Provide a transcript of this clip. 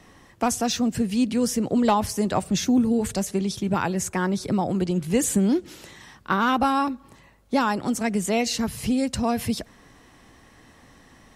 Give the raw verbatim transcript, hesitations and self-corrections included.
Was da schon für Videos im Umlauf sind auf dem Schulhof, das will ich lieber alles gar nicht immer unbedingt wissen. Aber ja, in unserer Gesellschaft fehlt häufig